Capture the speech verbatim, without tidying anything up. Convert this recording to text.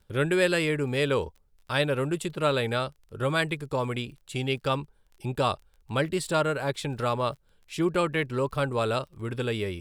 రెండువేల ఏడు మేలో ఆయన రెండు చిత్రాలైన రొమాంటిక్ కామెడీ చీనీ కమ్ ఇంకా multi starrer action drama shootout at Lokhandwala విడుదలయ్యాయి.